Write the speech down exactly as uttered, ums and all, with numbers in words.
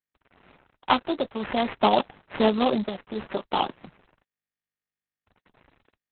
After the process stopped, several industries closed down.